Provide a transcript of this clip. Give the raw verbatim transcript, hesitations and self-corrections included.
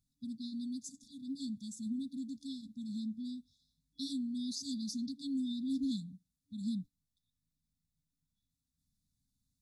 pero cuando no existen herramientas, si es una crítica, por ejemplo, ay, no sé, yo siento que no hablas bien, por ejemplo.